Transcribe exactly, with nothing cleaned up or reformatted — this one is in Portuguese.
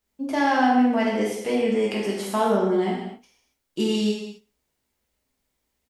Muita memória desse período aí que eu tô te falando, né? E